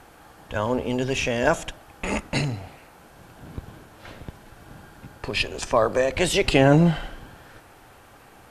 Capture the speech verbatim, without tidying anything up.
down into the shaft. Push it as far back as you can.